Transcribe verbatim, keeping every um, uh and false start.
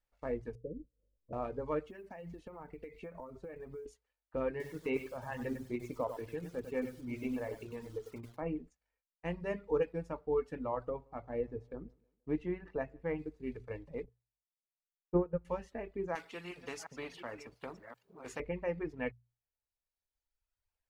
file system. Uh, the virtual file system architecture also enables kernel to take a handle in basic operations such as reading, writing, and listing files. And then Oracle supports a lot of uh, file systems, which we will classify into three different types. So the first type is actually disk-based file system. The second type is net.